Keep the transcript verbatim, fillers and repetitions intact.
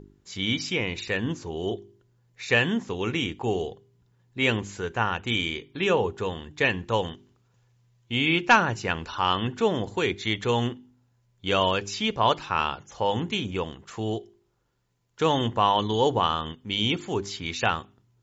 即现神族，神族立故，令此大地六种震动。于大讲堂众会之中，有七宝塔从地涌出，众宝罗网弥覆其上。